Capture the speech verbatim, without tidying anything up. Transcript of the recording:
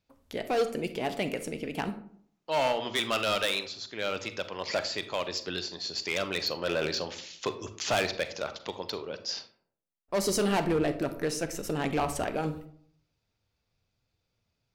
och vara ute mycket helt enkelt, så mycket vi kan. Ja, om vill man nörda in så skulle jag titta på något slags cirkadiskt belysningssystem liksom, eller liksom få upp färgspektrat på kontoret. Och så sådana här blue light blockers också, sådana här glasögon.